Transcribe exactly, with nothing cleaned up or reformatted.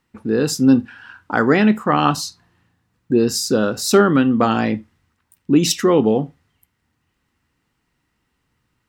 this. And then I ran across this uh, sermon by Lee Strobel,